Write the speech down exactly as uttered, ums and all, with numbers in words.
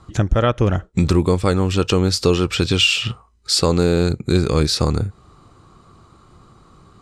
temperaturę. Drugą fajną rzeczą jest to, że przecież Sony, oj Sony,